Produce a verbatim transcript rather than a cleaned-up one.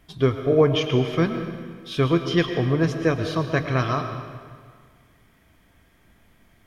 de Hohenstaufen se retire au monastère de Santa Clara.